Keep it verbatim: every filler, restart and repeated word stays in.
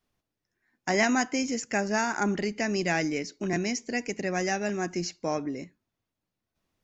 Allà mateix es casà amb Rita Miralles, una mestra que treballava al mateix poble.